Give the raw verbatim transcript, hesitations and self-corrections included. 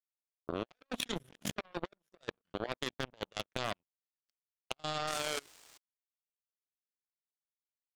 why don't you visit our website, Milwaukee Pinball dot com? Uh,